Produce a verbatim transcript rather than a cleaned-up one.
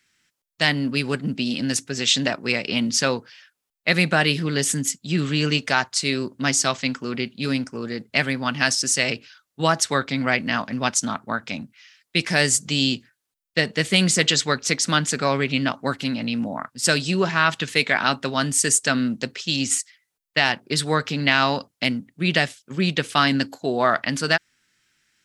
then we wouldn't be in this position that we are in. So everybody who listens, you really got to, myself included, you included, everyone has to say what's working right now and what's not working, because the the, the things that just worked six months ago are really not working anymore. So you have to figure out the one system, the piece that is working now, and redef- redefine the core. And so that